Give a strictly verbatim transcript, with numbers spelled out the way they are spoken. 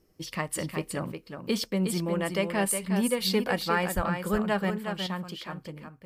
Persönlichkeitsentwicklung. Ich bin Simona Deckers, Leadership Advisor und Gründerin von Shanti Company.